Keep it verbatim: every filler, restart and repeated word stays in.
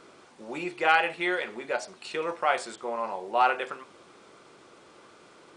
We've got it here, and we've got some killer prices going on a lot of different